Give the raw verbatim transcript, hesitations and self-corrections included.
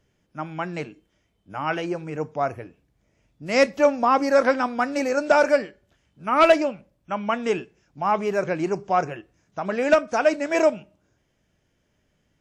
நம் மண்ணில் நாளையும் இருப்பார்கள். நேற்றும் மாவீரர்கள் நம் மண்ணில் இருந்தார்கள், நாளையும் நம் மண்ணில் மாவீரர்கள் இருப்பார்கள். தமிழீழம் தலை நிமிரும்.